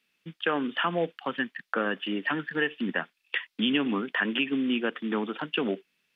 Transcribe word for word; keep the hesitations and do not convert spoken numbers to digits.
일 점 삼오 퍼센트까지 상승을 했습니다. 이 년물 단기금리 같은 경우도 삼 점 오